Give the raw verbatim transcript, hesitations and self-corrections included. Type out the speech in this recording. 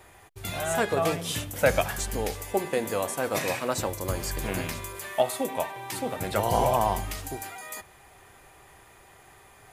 さやか元気。さやか。ちょっと本編ではさやかとは話したことないんですけどね。うん、あ、そうか。そうだね。じゃあこれは。